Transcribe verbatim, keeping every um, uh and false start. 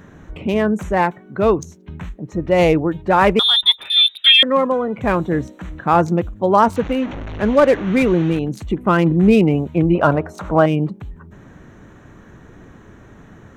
Cansack Ghost, and today we're diving into paranormal encounters, cosmic philosophy, and what it really means to find meaning in the unexplained.